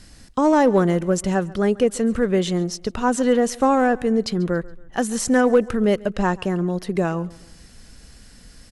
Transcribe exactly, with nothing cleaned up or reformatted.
All I wanted was to have blankets and provisions deposited as far up in the timber as the snow would permit a pack animal to go.